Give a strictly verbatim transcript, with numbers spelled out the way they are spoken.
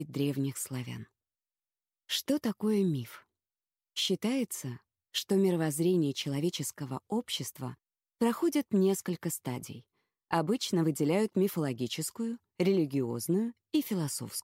древних славян. Что такое миф? Считается, что мировоззрение человеческого общества проходит несколько стадий. Обычно выделяют мифологическую, религиозную и философскую.